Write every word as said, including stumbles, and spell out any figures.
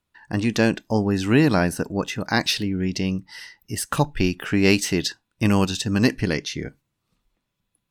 and you don't always realize that what you're actually reading is copy created in order to manipulate you.